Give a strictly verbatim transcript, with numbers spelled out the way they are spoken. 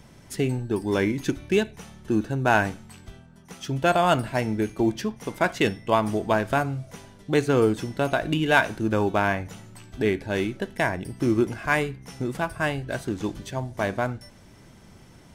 sinh được lấy trực tiếp từ thân bài. Chúng ta đã hoàn thành việc cấu trúc và phát triển toàn bộ bài văn. Bây giờ chúng ta lại đi lại từ đầu bài để thấy tất cả những từ vựng hay, ngữ pháp hay đã sử dụng trong bài văn.